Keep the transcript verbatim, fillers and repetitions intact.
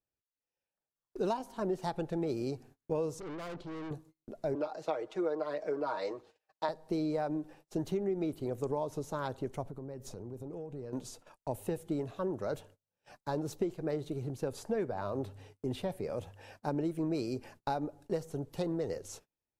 The last time this happened to me was in nineteen oh nine, sorry, two thousand nine at the um, centenary meeting of the Royal Society of Tropical Medicine with an audience of fifteen hundred, and the speaker managed to get himself snowbound in Sheffield, um, leaving me um, less than ten minutes